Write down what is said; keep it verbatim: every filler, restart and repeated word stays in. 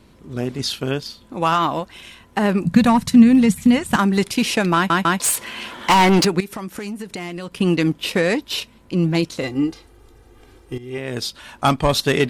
Ladies first. Wow. Um, good afternoon, listeners. I'm Letitia Mikes, and we're from Friends of Daniel Kingdom Church in Maitland. Yes, I'm Pastor Ed